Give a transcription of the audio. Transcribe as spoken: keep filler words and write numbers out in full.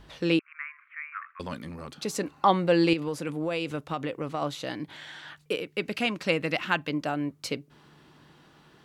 completely mainstream. Lightning rod. Just an unbelievable sort of wave of public revulsion. It, it became clear that it had been done to